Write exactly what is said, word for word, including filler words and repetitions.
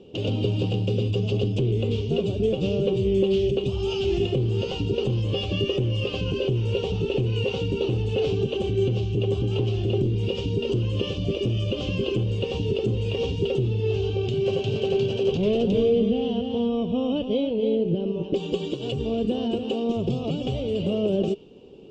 Hare Rama, Rama Hare Hare.